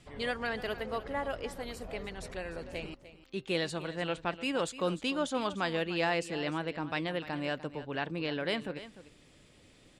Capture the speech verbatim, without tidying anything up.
Yo normalmente lo tengo claro, este año es el que menos claro lo tengo. ¿Y qué les ofrecen los partidos? Contigo somos mayoría es el lema de campaña del candidato popular Miguel Lorenzo.